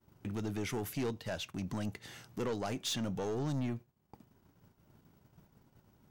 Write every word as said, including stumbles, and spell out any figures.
with a visual field test. We blink little lights in a bowl and you